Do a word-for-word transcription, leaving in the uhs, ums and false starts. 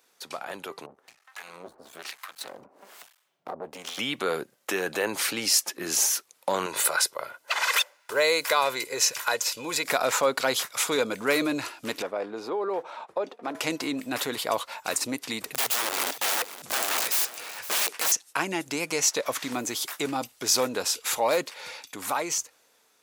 zu beeindrucken, dann muss es wirklich gut sein. Aber die Liebe, die dann fließt, ist unfassbar. Ray Garvey ist als Musiker erfolgreich, früher mit Raymond, mittlerweile solo. Und man kennt ihn natürlich auch als Mitglied. Er ist einer der Gäste, auf die man sich immer besonders freut. Du weißt,